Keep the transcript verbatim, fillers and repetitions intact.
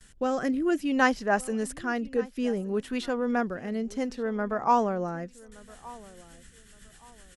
Well, and who has united us in this kind, good feeling, which we shall remember and intend to remember all our lives?